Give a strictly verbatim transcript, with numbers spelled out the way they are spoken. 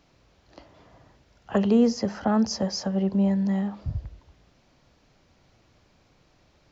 ализе франция современная